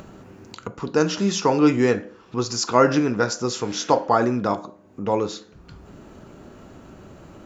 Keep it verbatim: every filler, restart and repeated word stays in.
A potentially stronger yuan was discouraging investors from stockpiling do- dollars.